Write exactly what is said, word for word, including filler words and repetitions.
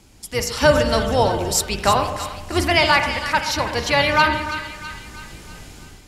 This hole in the wall you speak of, it was very likely to cut short the journey round